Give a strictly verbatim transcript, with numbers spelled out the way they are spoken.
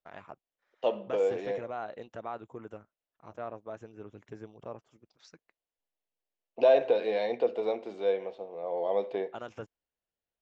مع اي حد. طب بس الفكره يعني بقى انت بعد كل ده هتعرف بقى تنزل وتلتزم وتعرف تظبط نفسك. لا انت يعني انت التزمت ازاي مثلا او عملت ايه؟ انا التزمت